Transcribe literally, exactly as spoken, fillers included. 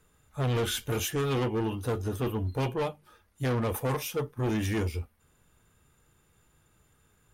En l'expressió de la voluntat de tot un poble hi ha una força prodigiosa.